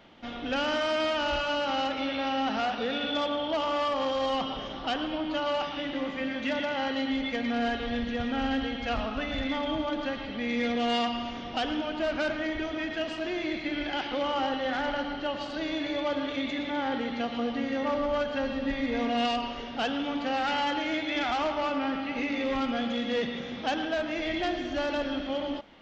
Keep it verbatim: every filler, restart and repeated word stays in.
لا إله إلا الله المتوحد في الجلال بكمال الجمال تعظيما وتكبيرا المتفرد بتصريف الأحوال على التفصيل والإجمال تقديرا وتدبيرا المتعالي بعظمته ومجده الذي نزل الفرقان